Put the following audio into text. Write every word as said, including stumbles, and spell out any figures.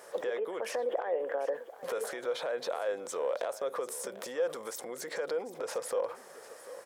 Das ja, geht gut. wahrscheinlich allen gerade. Das geht wahrscheinlich allen so. Erstmal kurz zu dir. Du bist Musikerin, das hast du auch